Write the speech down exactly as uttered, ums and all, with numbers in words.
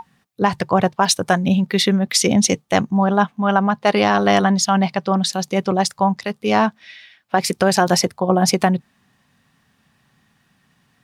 lähtökohdat vastata niihin kysymyksiin sitten muilla, muilla materiaaleilla, niin se on ehkä tuonut sellaista tietynlaista konkretiaa. Vaikka toisaalta sitten kun ollaan sitä nyt